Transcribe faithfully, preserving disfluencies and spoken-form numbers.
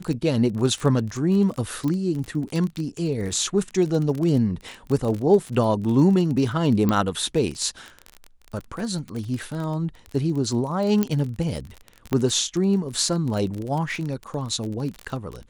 again, it was from a dream of fleeing through empty air, swifter than the wind, with a wolf-dog looming behind him out of space. But presently he found that he was lying in a bed, with a stream of sunlight washing across a white coverlet.